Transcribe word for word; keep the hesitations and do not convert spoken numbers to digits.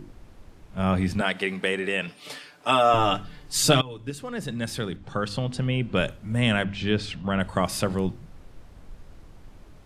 Oh, he's not getting baited in. Uh, so this one isn't necessarily personal to me, but man, I've just run across several